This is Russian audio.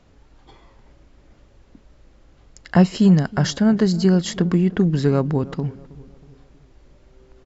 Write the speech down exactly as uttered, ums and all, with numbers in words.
афина а что надо сделать чтобы youtube заработал